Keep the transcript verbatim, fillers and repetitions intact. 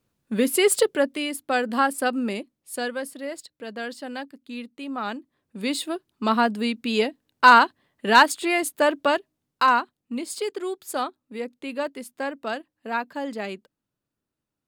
विशिष्ट प्रतिस्पर्धासभमे सर्वश्रेष्ठ प्रदर्शनक कीर्तिमान विश्व, महाद्वीपीय आ राष्ट्रीय स्तर पर आ निश्चित रूपसँ व्यक्तिगत स्तर पर राखल जायत।